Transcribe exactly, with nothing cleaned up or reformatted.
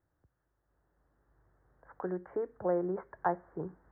включи плейлист аси